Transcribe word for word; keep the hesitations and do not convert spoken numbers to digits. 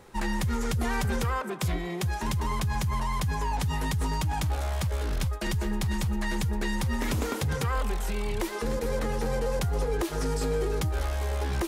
Gravity. Gravity.